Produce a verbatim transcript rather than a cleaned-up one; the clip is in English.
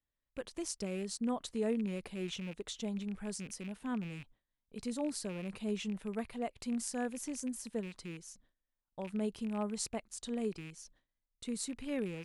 But this day is not the only occasion of exchanging presents in a family. It is also an occasion for recollecting services and civilities, of making our respects to ladies, to superiors,